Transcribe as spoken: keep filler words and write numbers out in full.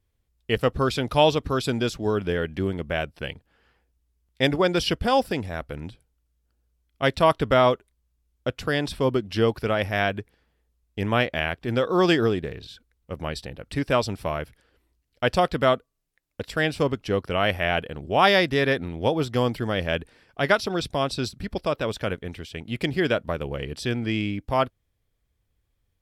If a person calls a person this word, they are doing a bad thing. And when the Chappelle thing happened, I talked about a transphobic joke that I had in my act in the early, early days of my stand-up, two thousand five. I talked about a transphobic joke that I had and why I did it and what was going through my head. I got some responses. People thought that was kind of interesting. You can hear that, by the way. It's in the pod.